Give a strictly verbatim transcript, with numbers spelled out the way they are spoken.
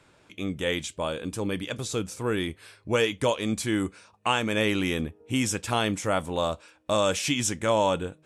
engaged by it until maybe episode three, where it got into, I'm an alien, he's a time traveler, uh, she's a god,